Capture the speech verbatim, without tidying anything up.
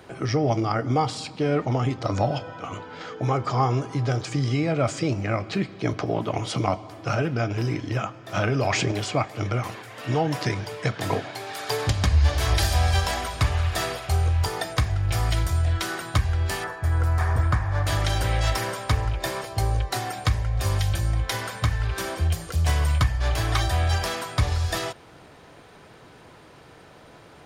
rånar masker och man hittar vapen. Och man kan identifiera fingeravtrycken på dem som att det här är Benny Lilja, det här är Lars-Inge Svartenbrandt. Någonting är på gång.